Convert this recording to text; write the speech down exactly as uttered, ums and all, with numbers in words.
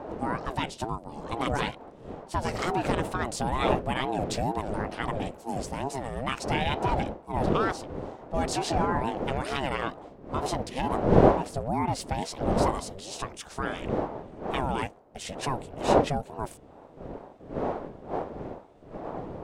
or a vegetable wheel, and that's it. So I was like, that'd be kind of fun. So I went on YouTube and learned how to make these things, and then the next day I did it. It was awesome. But we're at Sushi R, right? And we're hanging out. All of a sudden, Tatum makes the weirdest face and looks at us and just starts crying. And we're like, is she joking? Is she joking? We're